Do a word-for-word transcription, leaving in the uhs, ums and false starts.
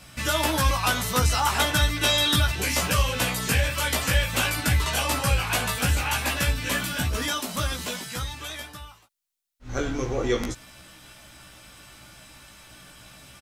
دور على الفزعة احنا ندلك وشلونك كيفك كيف انك دور على الفزعة احنا ندلك يا ضيف بقلبي. هل من رؤية